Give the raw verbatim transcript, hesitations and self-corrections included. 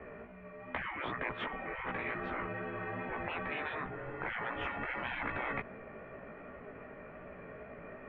Grüßen der Zukunft der Hitze. Und mit ihnen kamen Supermärkte.